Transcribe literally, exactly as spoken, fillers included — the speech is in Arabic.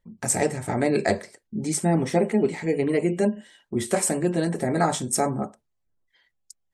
اساعدها في اعمال الاكل، دي اسمها مشاركه، ودي حاجه جميله جدا ويستحسن جدا ان انت تعملها عشان تساعد بعض.